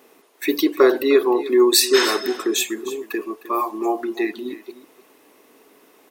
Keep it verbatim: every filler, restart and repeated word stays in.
Fittipaldi rentre lui aussi à la boucle suivante et repart Morbidelli.